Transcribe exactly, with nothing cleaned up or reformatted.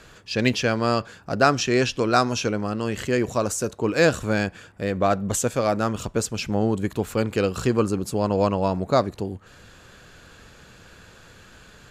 שנית שאמר, אדם שיש לו למה שלמענו יחיה יוכל לשאת כל איך, ובספר האדם מחפש משמעות, ויקטור פרנקל הרחיב על זה בצורה נורא נורא עמוקה, ויקטור...